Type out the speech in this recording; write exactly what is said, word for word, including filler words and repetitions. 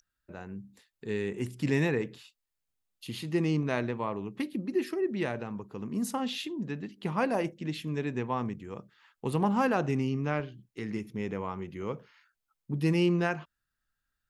e, etkilenerek çeşitli deneyimlerle var olur. Peki bir de şöyle bir yerden bakalım. İnsan şimdi de dedi ki hala etkileşimlere devam ediyor. O zaman hala deneyimler elde etmeye devam ediyor. Bu deneyimler